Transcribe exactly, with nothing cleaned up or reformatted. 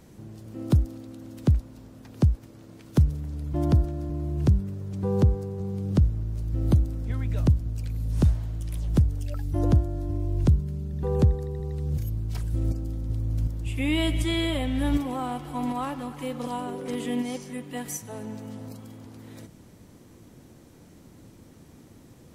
Tu étais, aime-moi, prends-moi dans tes bras et je n'ai plus personne.